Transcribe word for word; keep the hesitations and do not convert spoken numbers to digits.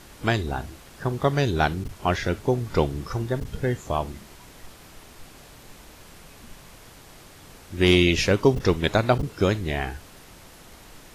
Máy lạnh, không có máy lạnh, họ sợ côn trùng không dám thuê phòng. Vì sợ côn trùng người ta đóng cửa nhà.